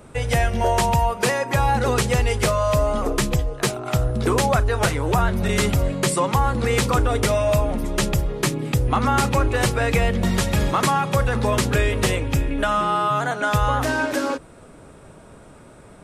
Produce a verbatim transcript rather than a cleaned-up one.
Do whatever you want, so man me got to yo. Mama got to forget, mama got to complaining. No, no, no.